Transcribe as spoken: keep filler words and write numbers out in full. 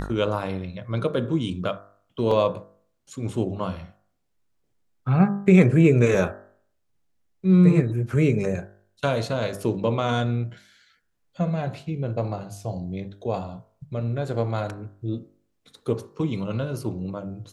คืออะไรอะไรเงี้ยมันก็เป็นผู้หญิงแบบตัวสูงสูงหน่อยอ๋อพี่เห็นผู้หญิงเลยอ่ะอืพี่เห็นมเป็นผู้หญิงเลยอ่ะใช่ใช่สูงประมาณประมาณพี่มันประมาณสองเมตรกว่ามันน่าจะประมาณเกือบผู้หญิงคนนั้นน่าจะสูงประมาณ